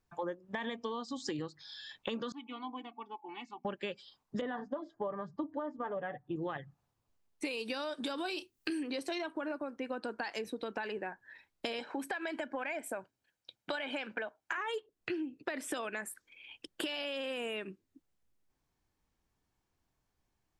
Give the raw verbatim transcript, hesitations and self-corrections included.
poder darle todo a sus hijos. Entonces yo no voy de acuerdo con eso, porque de las dos formas tú puedes valorar igual. Sí, yo, yo voy, yo estoy de acuerdo contigo total, en su totalidad. Eh, justamente por eso. Por ejemplo, hay personas que